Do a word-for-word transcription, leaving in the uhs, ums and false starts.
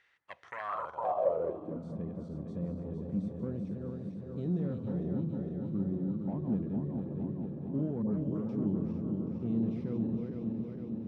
A product. Let's take as an example a piece of furniture in their home through augmented reality or virtually in a show